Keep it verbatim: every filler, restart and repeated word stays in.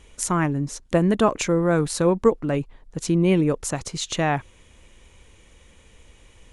Silence. Then the doctor arose so abruptly that he nearly upset his chair.